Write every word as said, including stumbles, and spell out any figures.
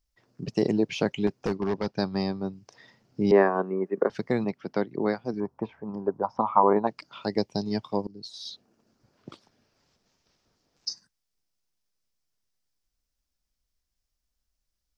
بتقلب شكل التجربة تمامًا، يعني تبقى فاكر إنك في طريق واحد وتكتشف إن اللي بيحصل حوالينك حاجة تانية خالص.